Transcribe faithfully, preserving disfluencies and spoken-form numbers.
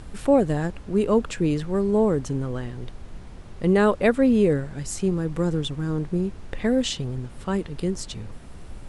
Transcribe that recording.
Before that, we oak trees were lords in the land. And now every year I see my brothers around me perishing in the fight against you.